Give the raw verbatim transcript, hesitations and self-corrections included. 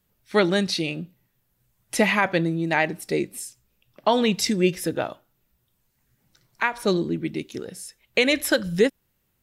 for lynching to happen in the United States only two weeks ago. Absolutely ridiculous. And it took this